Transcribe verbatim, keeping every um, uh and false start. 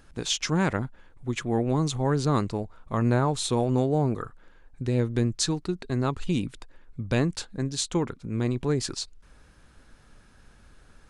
The strata, which were once horizontal, are now so no longer. They have been tilted and upheaved, bent and distorted in many places.